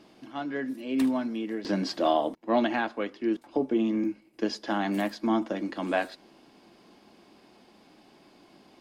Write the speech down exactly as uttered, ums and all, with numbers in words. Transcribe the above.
one hundred eighty-one meters installed. We're only halfway through, hoping this time next month I can come back.